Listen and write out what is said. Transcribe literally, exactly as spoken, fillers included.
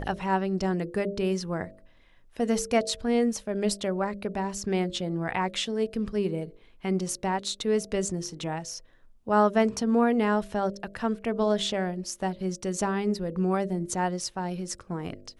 of having done a good day's work, for the sketch plans for Mister Wackerbath's mansion were actually completed and dispatched to his business address, while Ventimore now felt a comfortable assurance that his designs would more than satisfy his client.